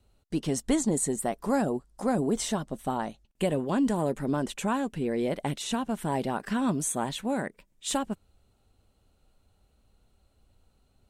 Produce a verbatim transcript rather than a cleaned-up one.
Because businesses that grow, grow with Shopify. Get a one dollar per month trial period at shopify.com slash work. Shopify.